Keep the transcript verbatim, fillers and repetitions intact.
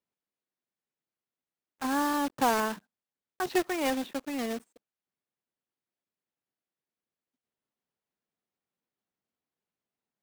Ah, tá. Acho que eu conheço, acho que eu conheço.